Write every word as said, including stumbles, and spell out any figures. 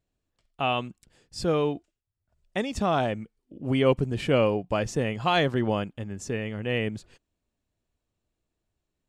Um, so anytime we open the show by saying, hi, everyone, and then saying our names,